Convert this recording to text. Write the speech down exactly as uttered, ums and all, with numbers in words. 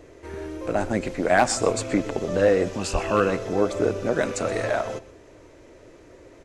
But I think if you ask those people today, was the heartache worth it, they're going to tell you yeah.